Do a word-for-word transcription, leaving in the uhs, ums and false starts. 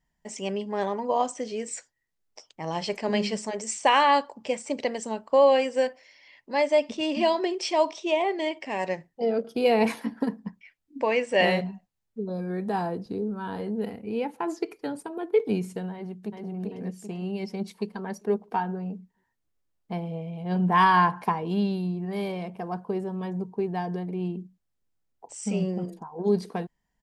Assim, a minha irmã, ela não gosta disso. Ela acha que é uma Hum. encheção de saco, que é sempre a mesma coisa, mas é que realmente é o que é, né, cara. É o que é. Pois É, é. é verdade, mas é. E a fase de criança é uma delícia, né? De pequenininho assim, a gente fica mais preocupado em é, andar, cair, né? Aquela coisa mais do cuidado ali com, com Sim. saúde,